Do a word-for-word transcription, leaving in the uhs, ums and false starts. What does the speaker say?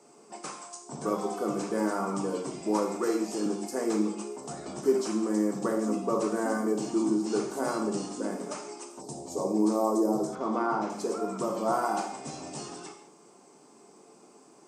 Brother coming down, the boy Ray's Entertainment. Picture man, bringing the brother down there to do this little comedy thing. So I want all y'all to come out and check the brother out.